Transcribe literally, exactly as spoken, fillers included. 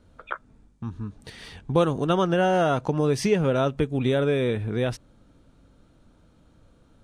Uh-huh. Bueno, una manera, como decías, ¿verdad?, peculiar de, de hacer